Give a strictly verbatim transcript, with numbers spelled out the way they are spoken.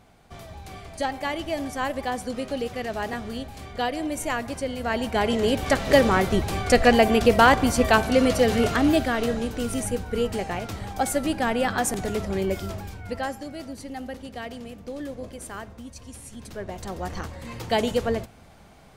जानकारी के अनुसार विकास दुबे को लेकर रवाना हुई गाड़ियों में से आगे चलने वाली गाड़ी ने टक्कर मार दी। टक्कर लगने के बाद पीछे काफिले में चल रही अन्य गाड़ियों ने तेजी से ब्रेक लगाए और सभी गाड़ियां असंतुलित होने लगी। विकास दुबे दूसरे नंबर की गाड़ी में दो लोगों के साथ बीच की सीट पर बैठा हुआ था। गाड़ी के पलट